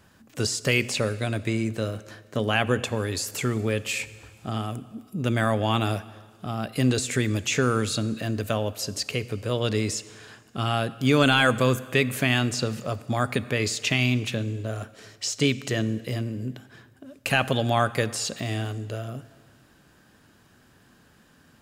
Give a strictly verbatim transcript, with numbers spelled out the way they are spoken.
The states are going to be the, the laboratories through which uh, the marijuana uh, industry matures and, and develops its capabilities. Uh, you and I are both big fans of, of market-based change and uh, steeped in, in capital markets and uh,